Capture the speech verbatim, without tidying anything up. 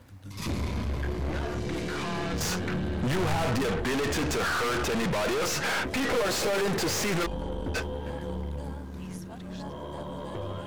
You have the ability to hurt anybody else. People are starting to see the